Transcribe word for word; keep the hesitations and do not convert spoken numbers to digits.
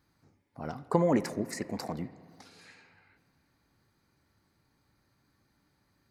Voilà. Comment on les trouve, ces comptes rendus ?